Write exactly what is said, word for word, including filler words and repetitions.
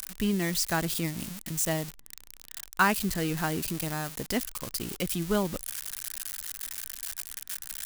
A bee nurse got a hearing and said, "I can tell you how you can get out of the difficulty, if you will, but